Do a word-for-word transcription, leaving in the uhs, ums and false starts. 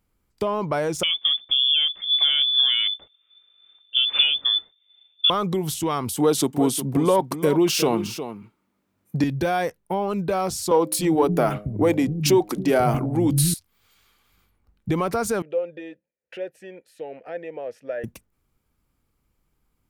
Turn Bayelsa. Mangrove swamps wey suppose block erosion dey die under salty water wey dey choke their roots. The matter sef don dey threa ten some animals like